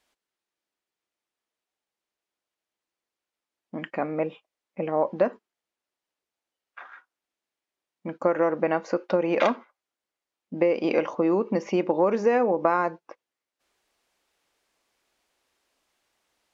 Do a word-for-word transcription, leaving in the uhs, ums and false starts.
ونكمل العقدة، نكرر بنفس الطريقة باقي الخيوط، نسيب غرزة وبعد